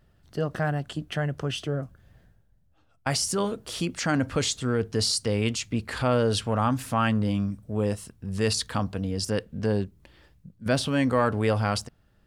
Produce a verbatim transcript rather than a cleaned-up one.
Still kind of keep trying to push through? I still keep trying to push through at this stage, because what I'm finding with this company is that the Vessel Vanguard wheelhouse,